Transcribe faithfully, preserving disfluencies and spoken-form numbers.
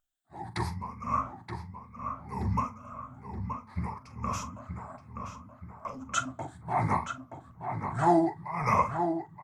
Out of mana, out of mana, no mana, no mana, not enough mana, not enough mana, out of mana, mana, no mana, no